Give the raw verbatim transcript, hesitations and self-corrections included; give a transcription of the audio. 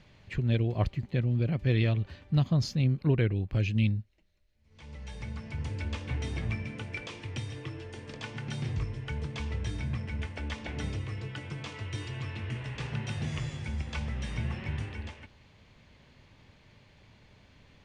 ճուներու արդյունքներուն վերաբերյալ նախանցնիմ լուրերու բաժնին։